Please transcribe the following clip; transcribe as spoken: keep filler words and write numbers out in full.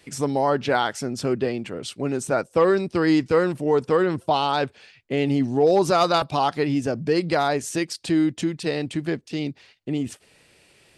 makes Lamar Jackson so dangerous. When it's that third and three, third and four, third and five, and he rolls out of that pocket. He's a big guy, six two, two ten, two fifteen, and he's